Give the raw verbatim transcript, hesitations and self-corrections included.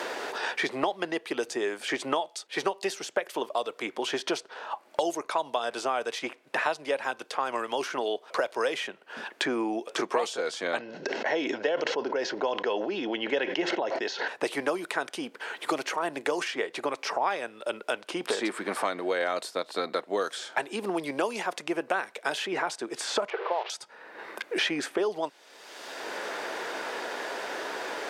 She's not manipulative. She's not, she's not disrespectful of other people. She's just overcome by a desire that she hasn't yet had the time or emotional preparation to, to, to process. process yeah. And hey, there but for the grace of God go we. When you get a gift like this that you know you can't keep, you're going to try and negotiate. You're going to try and, and, and keep it. See if we can find a way out that uh, that works. And even when you know you have to give it back, as she has to, it's such a cost. She's failed one.